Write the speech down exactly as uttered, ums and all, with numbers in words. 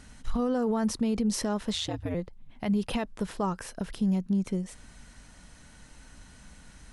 Frollo once made himself a shepherd, and he kept the flocks of King Admetus.